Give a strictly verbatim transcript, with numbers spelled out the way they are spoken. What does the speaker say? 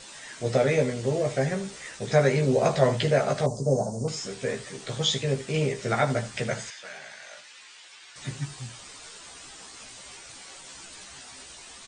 وطريه من جوه، فاهم؟ وبتاع ده ايه، واطعم كده، اطعم كده يعني، بص ت- ت- تخش كده في ايه، تلعب لك كده في